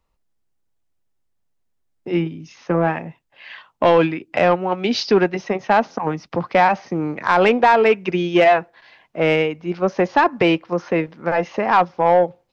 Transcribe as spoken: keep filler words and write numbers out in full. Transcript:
Isso é. Olhe, é uma mistura de sensações, porque assim, além da alegria, é, de você saber que você vai ser avó,